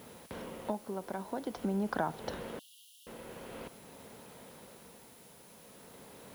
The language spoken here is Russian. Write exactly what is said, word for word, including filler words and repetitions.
Около проходит в Minecraft.